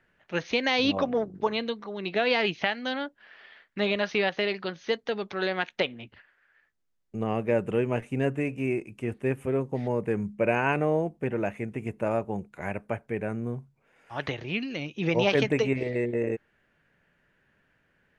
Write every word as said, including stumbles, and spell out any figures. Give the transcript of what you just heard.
Recién ahí No, como poniendo un comunicado y avisándonos de que no se iba a hacer el concierto por problemas técnicos. no, que atroz. Imagínate que, que ustedes fueron como temprano, pero la gente que estaba con carpa esperando. No, terrible. Y O venía gente gente, que,